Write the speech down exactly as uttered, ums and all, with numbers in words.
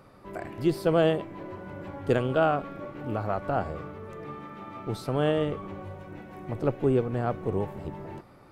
जिस समय तिरंगा लहराता है उस समय मतलब कोई अपने आप को रोक नहीं पाता।